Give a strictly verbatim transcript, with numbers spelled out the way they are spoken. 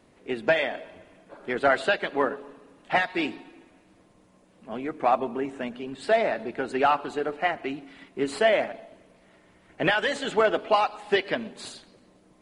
is bad. Here's our second word, happy. Well, you're probably thinking sad, because the opposite of happy is sad. And now this is where the plot thickens.